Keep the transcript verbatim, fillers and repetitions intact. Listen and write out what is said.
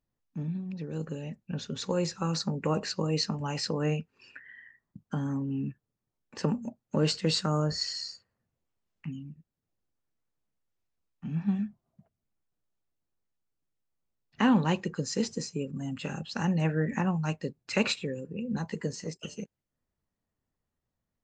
Mm-hmm, it's real good. There's some soy sauce, some dark soy, some light soy, um, some oyster sauce. Mm-hmm. I don't like the consistency of lamb chops. I never, I don't like the texture of it, not the consistency.